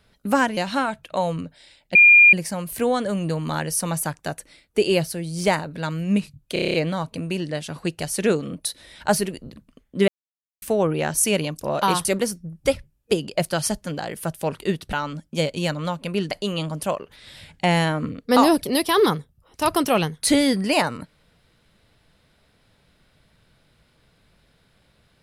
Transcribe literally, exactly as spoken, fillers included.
Varje hört om liksom från ungdomar som har sagt att det är så jävla mycket nakenbilder som skickas runt. Alltså du, du vet Euphoria-serien på ja. H B O. Jag blev så deppig efter att ha sett den där för att folk utbrann genom nakenbilder. Ingen kontroll. Um, Men ja. nu, nu kan man. Ta kontrollen. Tydligen.